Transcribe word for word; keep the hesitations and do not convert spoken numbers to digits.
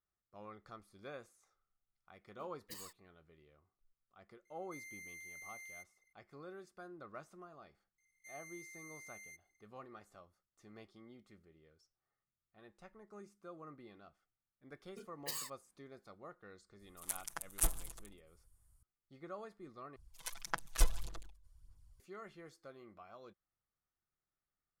But when it comes to this, I could always be working on a video. I could always be making a podcast. I could literally spend the rest of my life, every single second, devoting myself to making YouTube videos. And it technically still wouldn't be enough. In the case for most of us students and workers, because you know, not everyone makes videos, you could always be learning. If you're here studying biology,